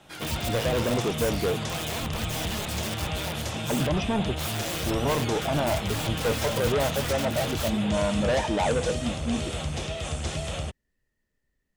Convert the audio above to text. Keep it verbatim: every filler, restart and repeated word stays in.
ده فعلا زي ما كنت بجد ده مش منطق. وبرضه انا كنت الفتره دي على فكره انا الاهلي كان مريح اللعيبه تقريبا كتير